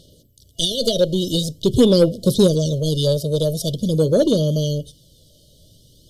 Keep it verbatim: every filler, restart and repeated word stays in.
I gotta be, is depending on, because we have a lot of radios or whatever, so depending on what radio I'm on,